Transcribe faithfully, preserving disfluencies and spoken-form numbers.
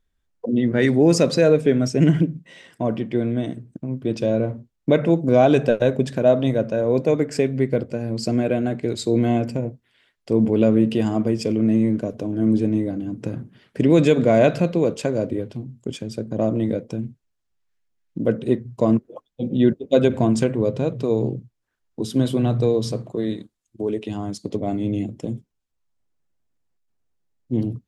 नहीं भाई, वो सबसे ज्यादा फेमस है ना ऑटो ट्यून में, वो बेचारा। बट वो गा लेता है, कुछ खराब नहीं गाता है वो तो, अब एक्सेप्ट भी करता है। उस समय रैना के शो में आया था, तो बोला भाई कि हाँ भाई चलो, नहीं गाता हूँ मैं, मुझे नहीं गाने आता है। फिर वो जब गाया था तो अच्छा गा दिया था, कुछ ऐसा खराब नहीं गाता है। बट एक कॉन्सर्ट, यूट्यूब का जब कॉन्सर्ट हुआ था तो उसमें सुना तो सब कोई बोले कि हाँ इसको तो गाने ही नहीं आते। हम्म।